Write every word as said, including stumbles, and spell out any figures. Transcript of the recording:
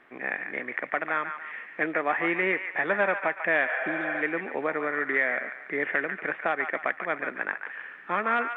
நியமிக்கப்படலாம் என்ற வகையிலே பலதரப்பட்ட பீலிங்கிலும் ஒவ்வொருவருடைய பெயர்களும் பிரஸ்தாபிக்கப்பட்டு வந்திருந்தன. ஆனால்